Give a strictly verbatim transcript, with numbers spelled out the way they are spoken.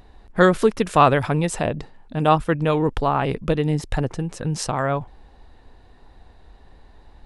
Her afflicted father hung his head, and offered no reply but in his penitence and sorrow.